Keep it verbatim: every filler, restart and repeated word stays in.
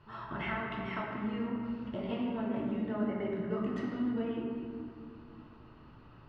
on how it can help you and anyone that you know that may be looking to lose weight.